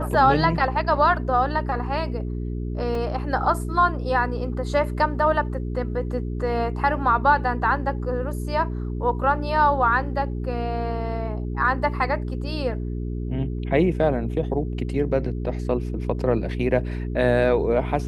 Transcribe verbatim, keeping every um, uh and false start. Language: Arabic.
بس اقول لك فاهماني؟ على حاجه برضه اقول لك على حاجه. إيه، احنا اصلا يعني انت شايف كام دوله بتت... بتتحارب مع بعض؟ انت عندك روسيا واوكرانيا، وعندك إيه، عندك حاجات كتير. مم. حقيقي فعلا في حروب كتير بدأت تحصل في الفترة الأخيرة. آه،